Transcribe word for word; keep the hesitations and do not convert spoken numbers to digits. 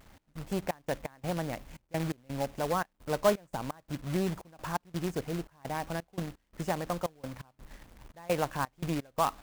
วิธีการจัดการให้มันเนี่ยยังอยู่ในงบแล้วว่าแล้วก็ยังสามารถหยิบยื่นคุณภาพที่ดีที่สุดให้ลูกค้าได้เพราะนั้นคุณพิชาไม่ต้องกังวลครับได้ราคาที่ดีแล้วก็